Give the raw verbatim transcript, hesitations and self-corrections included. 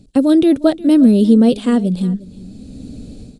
I wondered what memory he might have in him.